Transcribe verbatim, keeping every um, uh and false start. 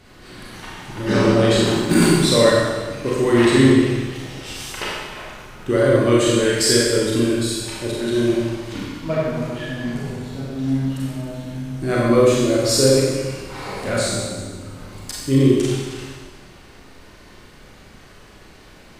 Sorry, before you too. Do I have a motion to accept those minutes as presented? Make a motion. I have a motion. I have a second. Yes. Any